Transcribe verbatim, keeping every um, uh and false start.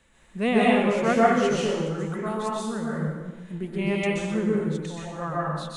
Then, with shrugging shoulders, recrossed the room and began to remove his torn garments.